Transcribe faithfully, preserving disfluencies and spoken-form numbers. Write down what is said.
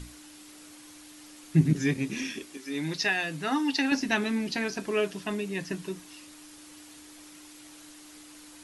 Sí, sí, muchas, no, muchas gracias y también muchas gracias por lo de tu familia. Siento